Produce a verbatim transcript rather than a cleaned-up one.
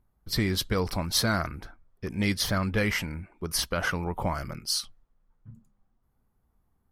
It is built on sand. It needs foundation with special requirements.